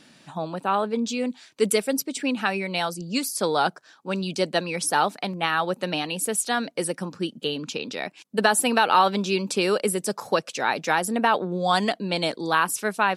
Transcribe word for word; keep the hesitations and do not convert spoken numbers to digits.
Home with Olive and June, the difference between how your nails used to look when you did them yourself and now with the Mani system is a complete game changer. The best thing about Olive and June too is it's a quick dry. Dries in about one minute, lasts for five